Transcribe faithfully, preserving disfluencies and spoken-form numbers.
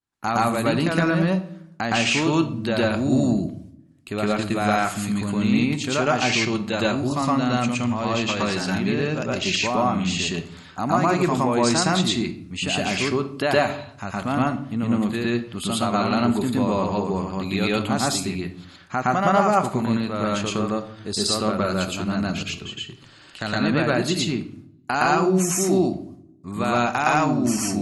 اولین کلمه اشدهو که وقتی وقف میکنید چرا اشدهو خواندم؟ چون هایش های ضمیره و اشباع میشه. اما اگه بخوام وایسم چی؟ میشه اشده. حتما اینو نکته دوستان قبلا هم گفتیم بارها بارها دیگه یادتون هست دیگه. حتما وقف کنید و انشالله اصرار بر رد شدن نداشته باشید. کلمه بعدی چی؟ اوفو و اوفو.